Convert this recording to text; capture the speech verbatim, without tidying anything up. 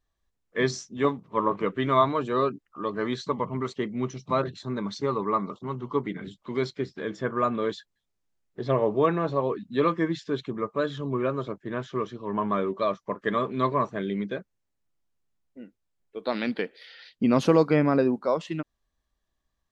Es, yo, por lo que opino, vamos, yo lo que he visto, por ejemplo, es que hay muchos padres que son demasiado blandos, ¿no? ¿Tú qué opinas? ¿Tú crees que el ser blando es, es algo bueno? Es algo... Yo lo que he visto es que los padres que son muy blandos al final son los hijos más mal educados, porque no, no conocen el límite. Mm, Totalmente. Y no solo que mal educado, sino